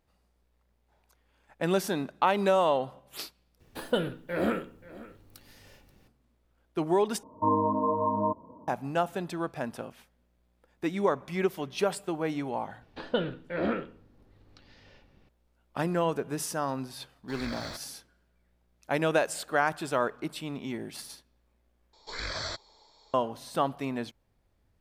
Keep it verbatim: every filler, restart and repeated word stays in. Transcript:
And listen, I know the world is have nothing to repent of, that you are beautiful just the way you are. I know that this sounds really nice. I know that scratches our itching ears. Oh, something is